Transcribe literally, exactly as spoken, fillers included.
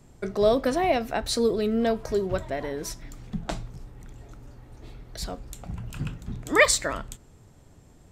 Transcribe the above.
glow, because I have absolutely no clue what that is. So, restaurant.